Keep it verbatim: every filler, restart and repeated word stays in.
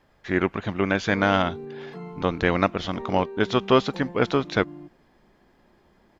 Si, por ejemplo, una escena donde una persona, como esto, todo este tiempo, esto se